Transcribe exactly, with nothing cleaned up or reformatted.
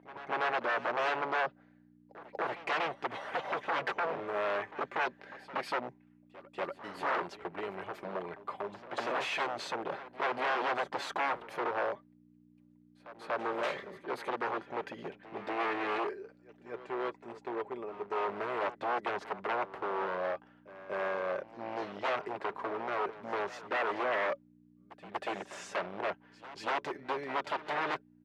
Man är där bara, nej men jag orkar inte bara hålla igång. Nej. Jag pratar liksom... Jävla i-landsproblem, jag har för många kompisar. Det känns som det. Jag, jag, jag var inte skapt för att ha samma. Jag skulle bara hållit med tio. Men det är ju, jag, jag tror att den stora skillnaden på dig med är att du är ganska bra på eh, nya interaktioner. Men där är jag betydligt sämre. Så jag, det, jag tror att du är lite